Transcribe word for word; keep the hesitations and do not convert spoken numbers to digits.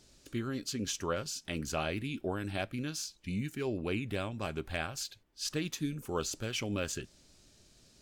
Experiencing stress, anxiety, or unhappiness? Do you feel weighed down by the past? Stay tuned for a special message.